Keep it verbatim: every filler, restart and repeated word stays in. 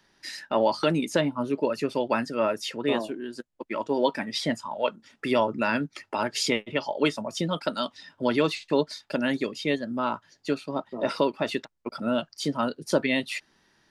呃，我和你这样，如果就说玩这个球的人比较多，我感觉现场我比较难把它协调好。为什么？经常可能我要求，可能有些人吧，就说哎，和我快去打，可能经常这边去